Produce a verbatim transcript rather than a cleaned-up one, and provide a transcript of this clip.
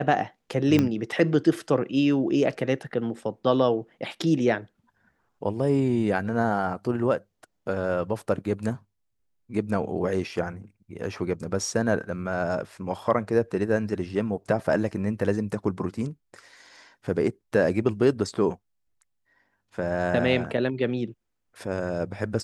بقى مم. كلمني، بتحب تفطر ايه وايه اكلاتك المفضلة؟ واحكي لي يعني. والله يعني انا طول الوقت أه بفطر جبنه جبنه وعيش، يعني عيش وجبنه. بس انا لما في مؤخرا كده ابتديت انزل الجيم وبتاع، فقال لك ان انت لازم تاكل بروتين، فبقيت اجيب البيض بسلقه. ف تمام، كلام جميل. فبحب